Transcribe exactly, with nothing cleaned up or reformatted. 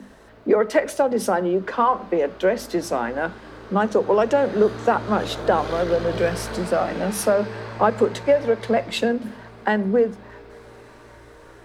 You're a textile designer, you can't be a dress designer. And I thought, well, I don't look that much dumber than a dress designer. So I put together a collection, and with